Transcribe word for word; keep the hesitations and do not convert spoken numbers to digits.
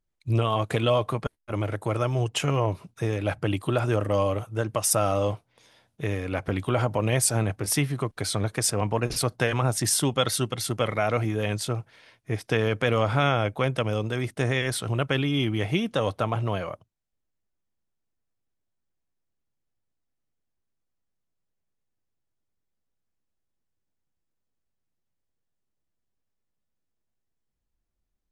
No, qué loco, pe- pero me recuerda mucho eh, las películas de horror del pasado, eh, las películas japonesas en específico, que son las que se van por esos temas así súper, súper, súper raros y densos. Este, pero ajá, cuéntame, ¿dónde viste eso? ¿Es una peli viejita o está más nueva?